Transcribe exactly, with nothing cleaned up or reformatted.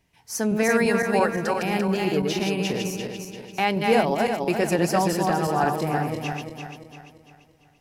some very important and needed changes, and guilt because it has also done a lot of damage.